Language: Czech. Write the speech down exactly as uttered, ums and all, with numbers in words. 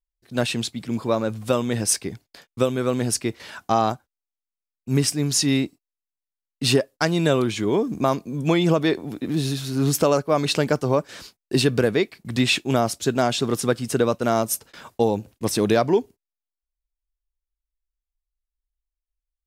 k našim speakerům chováme velmi hezky. Velmi, velmi hezky. A myslím si, že ani nelžu. Mám, v mojí hlavě zůstala taková myšlenka toho, že Brevik, když u nás přednášel v roce dva tisíce devatenáct o, vlastně o Diablu,